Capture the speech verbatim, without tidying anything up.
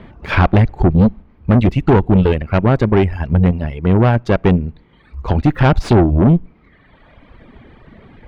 ขาดและคุ้มมันอยู่ที่ตัวคุณเลยนะครับว่าจะบริหารมันยังไงไม่ว่าจะเป็นของที่คราฟสูง